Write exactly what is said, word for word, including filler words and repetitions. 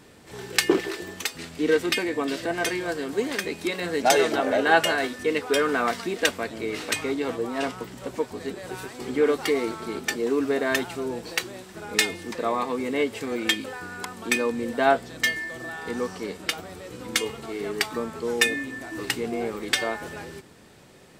Y resulta que cuando están arriba se olvidan de quiénes echaron la melaza y quiénes cuidaron la vaquita para que, para que ellos ordeñaran poquito a poco, ¿sí? Y yo creo que, que, que Edulber ha hecho eh, su trabajo bien hecho y, y la humildad es lo que, lo que de pronto lo tiene ahorita